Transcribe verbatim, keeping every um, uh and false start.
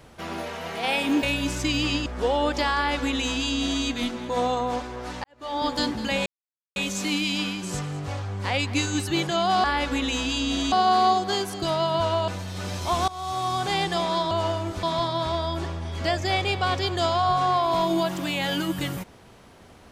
And they see what I believe in for abundant places. I gives me no I believe all this go on and on, on. Does anybody know what we are looking for?